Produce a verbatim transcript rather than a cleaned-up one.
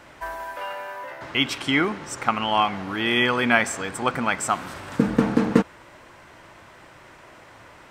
H Q is coming along really nicely. It's looking like something.